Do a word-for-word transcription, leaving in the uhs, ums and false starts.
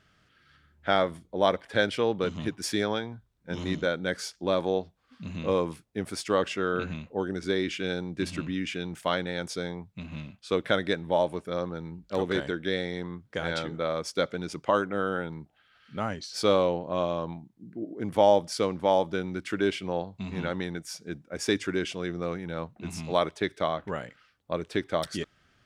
have a lot of potential, but Mhm. hit the ceiling and need Mhm. that next level Mhm. of infrastructure, Mhm. organization, Mhm. distribution, financing. Mhm. So kind of get involved with them and elevate Okay. their game Got and you. uh, step in as a partner. And Nice. so um, w- involved, so involved in the traditional, you know, I Mhm. mean, it's, it, I say traditional, even though, you know, it's a Mhm. lot of TikTok, Right. a lot of TikTok Yeah.